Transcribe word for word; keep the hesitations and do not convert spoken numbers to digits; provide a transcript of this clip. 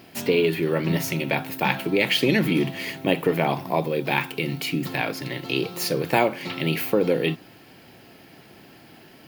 days, we were reminiscing about the fact that we actually interviewed Mike Gravel all the way back in two thousand eight. So without any further ado,